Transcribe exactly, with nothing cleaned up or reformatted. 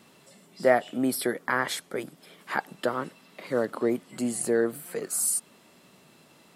that Mister Ashby had done her a great disservice.